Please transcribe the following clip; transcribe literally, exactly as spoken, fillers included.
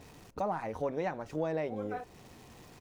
ก็หลายคนก็อยากมาช่วยอะไรอย่างนี้